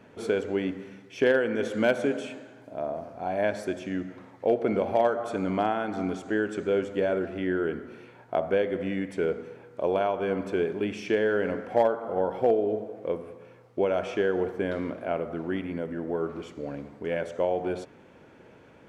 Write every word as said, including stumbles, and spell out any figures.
As we share in this message, uh, I ask that you open the hearts and the minds and the spirits of those gathered here, and I beg of you to allow them to at least share in a part or whole of what I share with them out of the reading of your word this morning. We ask all this